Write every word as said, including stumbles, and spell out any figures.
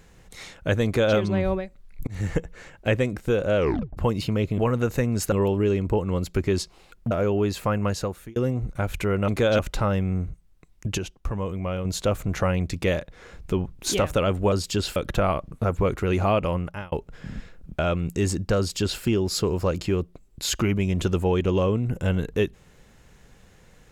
I think. Um, Cheers, Naomi. I think the uh, points you're making, one of the things that are all really important ones, because I always find myself feeling after enough time just promoting my own stuff and trying to get the stuff yeah. that I've was just fucked up, I've worked really hard on out, um, is it does just feel sort of like you're screaming into the void alone, and it